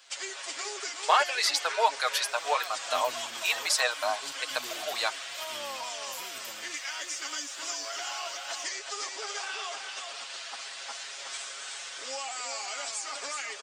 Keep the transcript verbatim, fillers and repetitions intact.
Mahdollisista muokkauksista huolimatta on ilmiselvää, että puhuja